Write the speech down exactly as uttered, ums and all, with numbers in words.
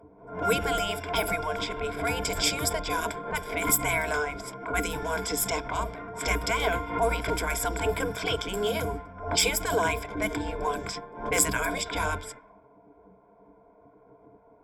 We believe everyone should be free to choose the job that fits their lives. Whether you want to step up, step down, or even try something completely new. Choose the life that you want. Visit Irish Jobs